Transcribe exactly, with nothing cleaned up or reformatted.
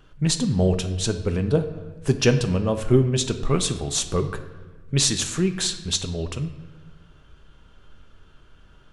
"Mister Morton," said Belinda, "the gentleman of whom Mister Percival spoke. Missus Freaks, Mister Morton."